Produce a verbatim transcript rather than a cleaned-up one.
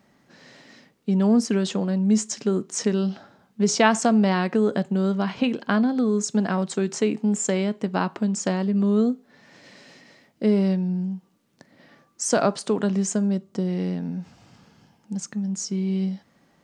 i nogle situationer en mistillid til, hvis jeg så mærkede, at noget var helt anderledes, men autoriteten sagde, at det var på en særlig måde, øhm, så opstod der ligesom et, øh, hvad skal man sige,